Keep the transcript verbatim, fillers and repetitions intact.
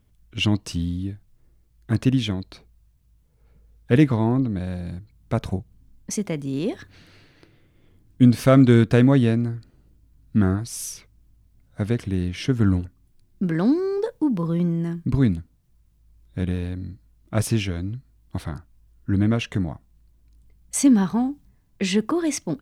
gentille, intelligente. Elle est grande, mais pas trop. C'est-à-dire ? Une femme de taille moyenne, mince, avec les cheveux longs. Blonde ou brune ? Brune. Elle est assez jeune, enfin, le même âge que moi. C'est marrant, je corresponds